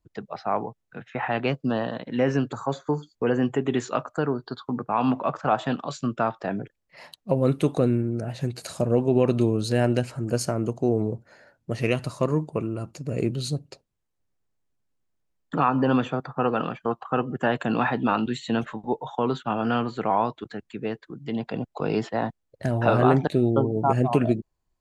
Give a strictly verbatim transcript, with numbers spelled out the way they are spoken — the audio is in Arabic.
بتبقى صعبة في حاجات، ما لازم تخصص ولازم تدرس أكتر وتدخل بتعمق أكتر عشان أصلا تعرف تعملها. او انتوا كان عشان تتخرجوا برضو زي عندنا في هندسة عندكم مشاريع تخرج، ولا بتبقى ايه بالظبط؟ آه، عندنا مشروع تخرج. أنا مشروع التخرج بتاعي كان واحد ما عندوش سنان في بقه خالص، وعملنا له زراعات وتركيبات والدنيا كانت كويسة يعني. او هبقى هل أبعت لك الصور انتوا هل بتاعته انتوا اللي على-